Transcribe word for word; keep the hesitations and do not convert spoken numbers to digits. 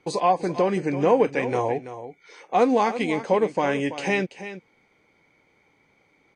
often don't even know what they know. Unlocking and codifying it can